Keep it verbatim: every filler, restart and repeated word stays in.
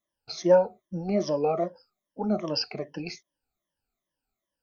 social n'és alhora una de les característiques.